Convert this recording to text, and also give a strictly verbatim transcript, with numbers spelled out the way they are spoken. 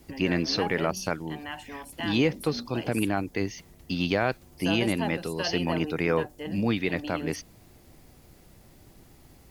tienen sobre la salud. Y estos contaminantes y ya tienen métodos de monitoreo muy bien establecidos.